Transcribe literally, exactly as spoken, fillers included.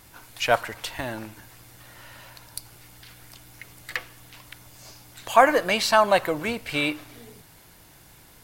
chapter ten. Part of it may sound like a repeat,